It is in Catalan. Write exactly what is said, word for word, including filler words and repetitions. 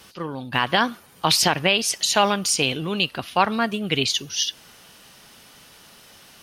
prolongada, els serveis solen ser l'única forma d'ingressos.